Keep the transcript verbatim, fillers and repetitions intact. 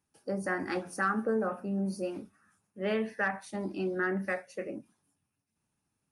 is an example of using rarefaction in manufacturing.